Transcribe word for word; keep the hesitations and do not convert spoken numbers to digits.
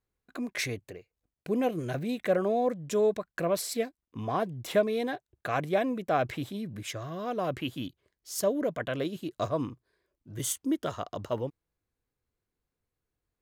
अस्माकं क्षेत्रे पुनर्नवीकरणोर्जोपक्रमस्य माध्यमेन कार्यान्विताभिः विशालाभिः सौरपटलैः अहं विस्मितः अभवम्।